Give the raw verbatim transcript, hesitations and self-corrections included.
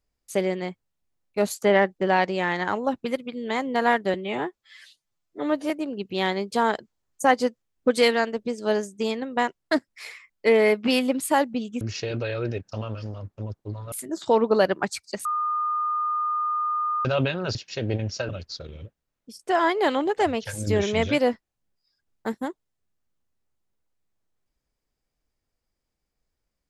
Selini gösterdiler yani. Allah bilir bilmeyen neler dönüyor. Ama dediğim gibi yani ca- sadece koca evrende biz varız diyenin ben e, bilimsel bilgisini Bir şeye dayalı değil. Tamamen mantığımı kullanarak. sorgularım açıkçası. Daha benim de hiçbir şey bilimsel olarak söylüyorum. İşte aynen onu demek Kendi istiyorum ya düşüncem. biri. Aha.